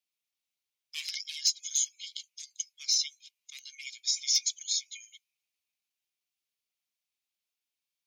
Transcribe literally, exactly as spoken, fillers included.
Maar ten eerste verzoek ik de toepassing van de medebeslissingsprocedure.